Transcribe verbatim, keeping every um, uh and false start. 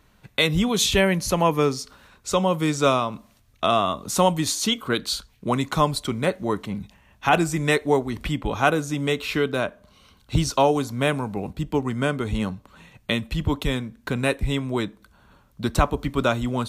And he was sharing some of his some of his um uh some of his secrets when it comes to networking. How does he network with people? How does he make sure that he's always memorable? People remember him and people can connect him with the type of people that he wants